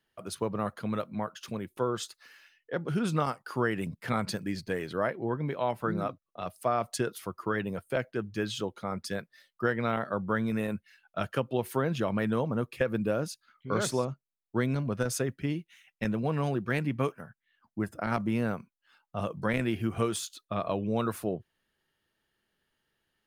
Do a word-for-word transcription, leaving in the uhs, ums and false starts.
this webinar coming up March twenty-first. Who's not creating content these days, right? Well, we're going to be offering mm-hmm. up uh, five tips for creating effective digital content. Greg and I are bringing in a couple of friends. Y'all may know them. I know Kevin does. Yes. Ursula Ringham with S A P, and the one and only Brandy Boatner with I B M. Uh, Brandy, who hosts uh, a wonderful